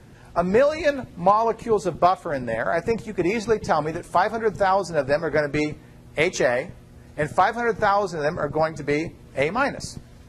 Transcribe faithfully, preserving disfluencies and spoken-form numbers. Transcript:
A million molecules of buffer in there, I think you could easily tell me that five hundred thousand of them are going to be H A, and five hundred thousand of them are going to be A minus.